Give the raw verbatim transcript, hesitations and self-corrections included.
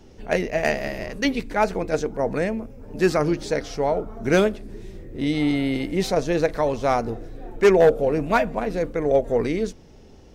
Aí, é, dentro de casa acontece o problema, desajuste sexual grande, e isso às vezes é causado pelo alcoolismo, mais, mais é pelo alcoolismo.